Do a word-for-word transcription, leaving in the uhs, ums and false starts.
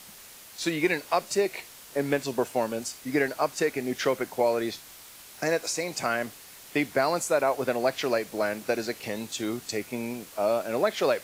So you get an uptick in mental performance, you get an uptick in nootropic qualities, and at the same time, they balance that out with an electrolyte blend that is akin to taking uh, an electrolyte